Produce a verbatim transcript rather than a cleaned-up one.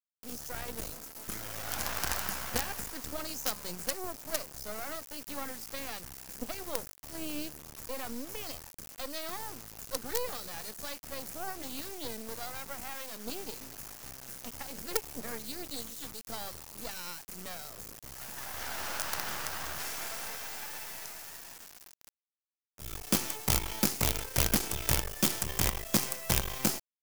He's driving. That's the twenty-somethings. They will quit, so I don't think you understand. They will leave in a minute, and they all agree on that. It's like they formed a union without ever having a meeting. And I think their union should be called Yeah, No.